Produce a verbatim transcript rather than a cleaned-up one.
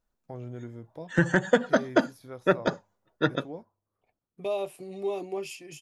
quand je ne le veux pas et vice versa. Et toi? Bah, f moi moi je